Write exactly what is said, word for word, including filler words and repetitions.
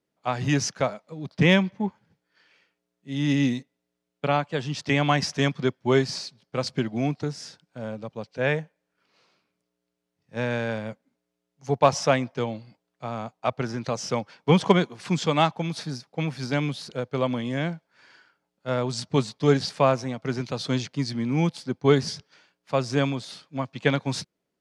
arrisca o tempo e para que a gente tenha mais tempo depois para as perguntas é, da plateia. É, vou passar, então, a apresentação. Vamos funcionar como, como fizemos é, pela manhã. É, os expositores fazem apresentações de quinze minutos, depois fazemos uma pequena consideração